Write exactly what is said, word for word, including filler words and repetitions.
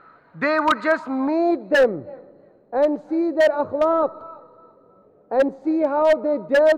They would just meet them and see their akhlaq and see how they dealt